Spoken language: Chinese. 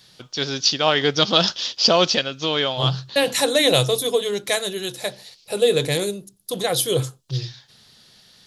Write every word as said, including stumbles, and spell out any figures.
就是起到一个这么消遣的作用啊。但是太累了，到最后就是干的，就是太太累了，感觉做不下去了。嗯